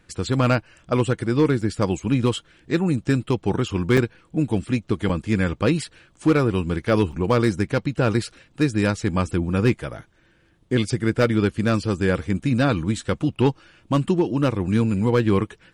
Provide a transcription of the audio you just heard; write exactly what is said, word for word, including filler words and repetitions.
esta semana a los acreedores de Estados Unidos en un intento por resolver un conflicto que mantiene al país fuera de los mercados globales de capitales desde hace más de una década. El secretario de Finanzas de Argentina, Luis Caputo, mantuvo una reunión en Nueva York